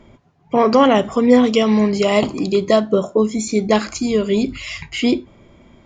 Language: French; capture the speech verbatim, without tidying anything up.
Pendant la Première Guerre mondiale, il est d'abord officier d'artillerie, puis